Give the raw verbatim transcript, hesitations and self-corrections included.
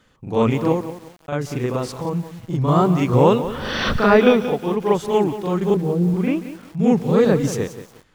গণিতৰ তাৰ সিলেবাসখন ইমান দীঘল, কাইলৈ সকলো প্ৰশ্নৰ উত্তৰ দিব নোৱাৰিম বুলি মোৰ ভয় লাগিছে।